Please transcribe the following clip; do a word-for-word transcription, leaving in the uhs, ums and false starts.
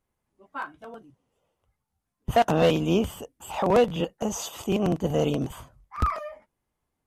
Taqbaylit teḥwaǧ asefti n tedrimt.